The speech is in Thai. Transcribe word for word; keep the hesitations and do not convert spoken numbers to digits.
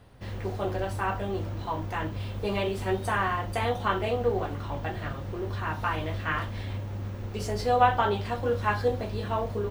ทุกคนก็จะทราบเรื่องนี้พร้อมกันยังไงดิฉันจะแจ้งความเร่งด่วนของปัญหาของคุณลูกค้าไปนะคะดิฉันเชื่อว่าตอนนี้ถ้าคุณลูกค้าขึ้นไปที่ห้องคุณ